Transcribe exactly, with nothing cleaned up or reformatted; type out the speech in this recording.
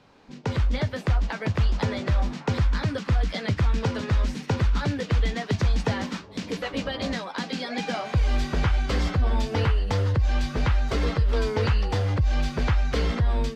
Never stop, I repeat, and I know I'm the plug and I come with the most. On the beat, I never change that, cause everybody know I be on the go. Just call me for delivery.